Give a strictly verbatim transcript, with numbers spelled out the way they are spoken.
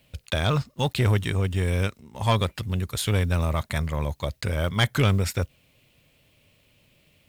Oké, okay, hogy, hogy hallgattad mondjuk a szüleiddel a rock and rollokat, megkülönböztet